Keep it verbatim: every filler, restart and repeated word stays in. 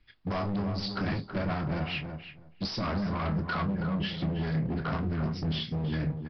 Bandımız hep beraber. Bir sahne vardı, kamyon üstünde, bir kamyon üstünde.